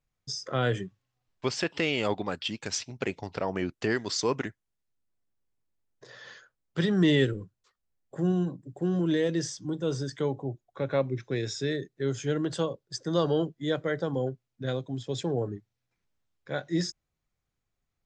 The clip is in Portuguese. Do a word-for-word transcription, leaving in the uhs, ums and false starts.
Agem. Você tem alguma dica assim pra encontrar um meio termo sobre? Primeiro, com, com mulheres, muitas vezes que eu, que eu que eu acabo de conhecer, eu geralmente só estendo a mão e aperto a mão dela como se fosse um homem. Cara, isso